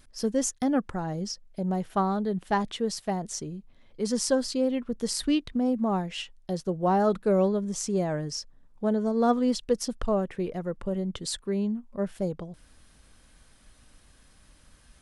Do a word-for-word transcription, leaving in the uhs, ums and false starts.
So this enterprise, in my fond and fatuous fancy, is associated with the sweet Mae Marsh as the wild girl of the Sierras, one of the loveliest bits of poetry ever put into screen or fable.